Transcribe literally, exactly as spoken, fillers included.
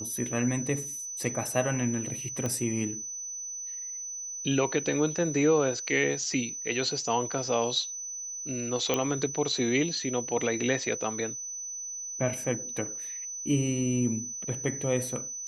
si realmente f- se casaron en el registro civil. Lo que tengo entendido es que sí, ellos estaban casados no solamente por civil, sino por la iglesia también. Perfecto. Y respecto a eso,